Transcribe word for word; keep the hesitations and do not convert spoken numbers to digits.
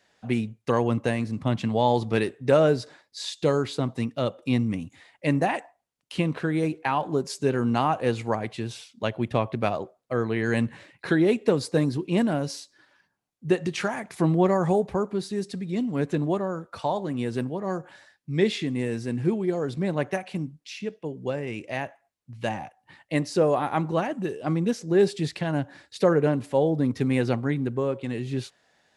be throwing things and punching walls, but it does stir something up in me. And that can create outlets that are not as righteous, like we talked about earlier, and create those things in us that detract from what our whole purpose is to begin with, and what our calling is, and what our mission is, and who we are as men. Like that can chip away at that. And so I, I'm glad that, I mean, this list just kind of started unfolding to me as I'm reading the book, and it's just,